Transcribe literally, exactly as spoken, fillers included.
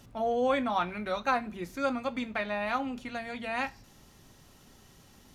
โอ้ยหนอนเดี๋ยวกลายเป็นผีเสื้อมันก็บินไปแล้วมึงคิดอะไรเยอะแยะ